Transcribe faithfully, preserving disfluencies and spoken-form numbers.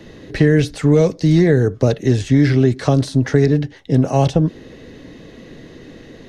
Appears throughout the year but is usually concentrated in autumn.